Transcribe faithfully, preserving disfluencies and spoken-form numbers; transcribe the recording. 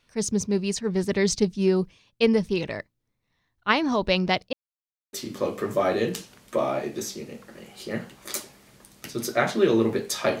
Christmas movies for visitors to view in the theater. I'm hoping that T-plug provided by this unit right here. So it's actually a little bit tight.